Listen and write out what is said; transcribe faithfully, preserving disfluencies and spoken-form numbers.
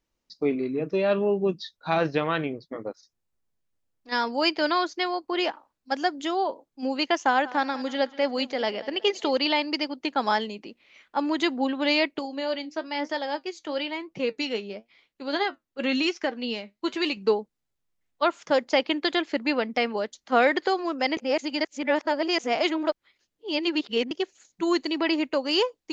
इसको ही ले लिया, तो यार वो कुछ खास जमा नहीं उसमें बस। हाँ वही तो ना, उसने वो पूरी, मतलब जो मूवी का सार था ना, मुझे लगता है वही चला गया था, लेकिन स्टोरी लाइन भी देखो उतनी कमाल नहीं थी। अब मुझे भूल भुलैया टू में और इन सब में ऐसा लगा कि स्टोरी लाइन थेपी गई है, कि बोलते ना रिलीज करनी है कुछ भी लिख दो। और थर्ड सेकंड तो चल फिर भी वन टाइम वॉच, थर्ड तो मु- मैंने ऐसे की तैसे ड्रेस लगल, ये सहज उमड़ो। ये नहीं भी गई थी कि टू इतनी बड़ी हिट हो गई है,